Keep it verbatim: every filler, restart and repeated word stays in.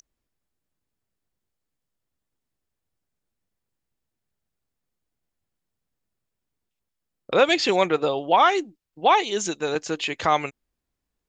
That makes me wonder though, why why is it that it's such a common